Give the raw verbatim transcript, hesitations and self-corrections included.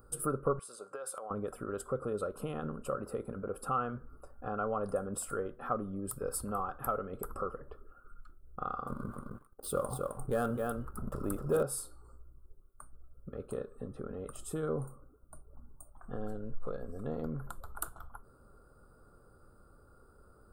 for the purposes of this, I want to get through it as quickly as I can. It's already taken a bit of time, and I want to demonstrate how to use this, not how to make it perfect. Um, so, so again, again, delete this, make it into an H two, and put in the name.